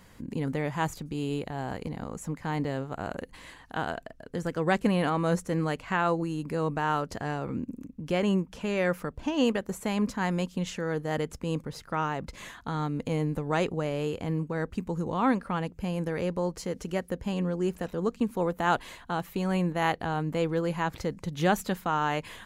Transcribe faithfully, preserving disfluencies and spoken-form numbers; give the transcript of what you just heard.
You know, there has to be, uh, you know, some kind of, uh, uh, there's like a reckoning almost in like how we go about um, getting care for pain, but at the same time making sure that it's being prescribed um, in the right way, and where people who are in chronic pain, they're able to, to get the pain relief that they're looking for without uh, feeling that um, they really have to, to justify